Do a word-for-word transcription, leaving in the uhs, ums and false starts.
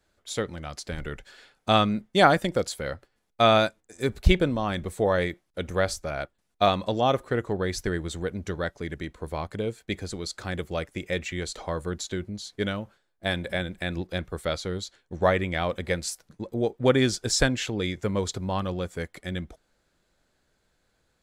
certainly not standard. Um, yeah, I think that's fair. Uh, keep in mind, before I address that, um, a lot of critical race theory was written directly to be provocative, because it was kind of like the edgiest Harvard students, you know, and and and, and professors writing out against what is essentially the most monolithic and important